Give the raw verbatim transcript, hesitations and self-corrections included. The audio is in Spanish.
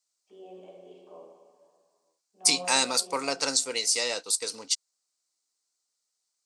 Sí, el, el disco. Sí, No, además por la el... transferencia de datos que es mucho.